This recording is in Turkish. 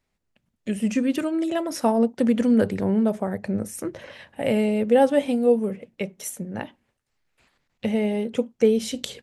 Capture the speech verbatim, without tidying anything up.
Üzücü bir durum değil ama sağlıklı bir durum da değil. Onun da farkındasın. Ee, biraz böyle hangover etkisinde. Ee, çok değişik